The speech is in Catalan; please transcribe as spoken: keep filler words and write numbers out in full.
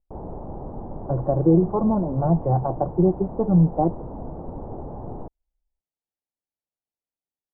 El cervell forma una imatge a partir d'aquestes unitats